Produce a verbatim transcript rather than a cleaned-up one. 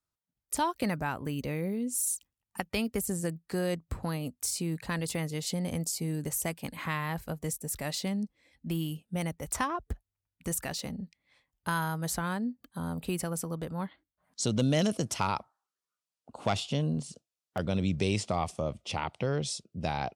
Talking about leaders, I think this is a good point to kind of transition into the second half of this discussion, the men at the top discussion. Um, Hassan, um, can you tell us a little bit more? So the men at the top questions are going to be based off of chapters that